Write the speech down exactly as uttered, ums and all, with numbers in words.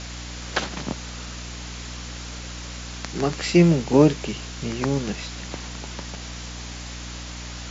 Максим Горький. Юность.